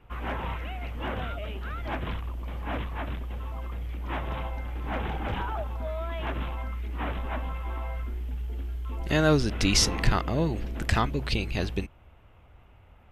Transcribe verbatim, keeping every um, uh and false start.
And that was a decent com- oh, the Combo King has been